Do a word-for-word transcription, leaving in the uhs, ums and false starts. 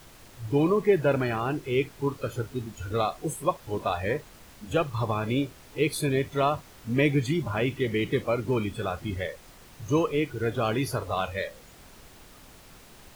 दोनों के दरमियान एक पुरतशद्दुद झगड़ा उस वक्त होता है जब भवानी एक सिनेट्रा मेघजी भाई के बेटे पर गोली चलाती है, जो एक रजाड़ी सरदार है।